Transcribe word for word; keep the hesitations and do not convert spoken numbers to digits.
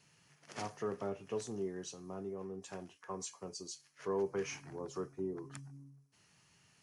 After about a dozen years and many unintended consequences, Prohibition was repealed.